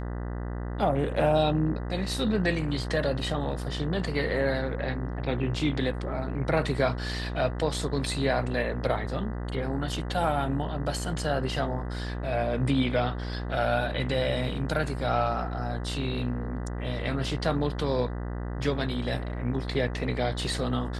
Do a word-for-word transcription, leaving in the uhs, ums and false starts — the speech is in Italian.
No, ehm, per il sud dell'Inghilterra, diciamo facilmente che è, è raggiungibile, pra- in pratica eh, posso consigliarle Brighton, che è una città mo- abbastanza, diciamo, eh, viva eh, ed è in pratica eh, ci- è è una città molto giovanile, è multietnica, ci sono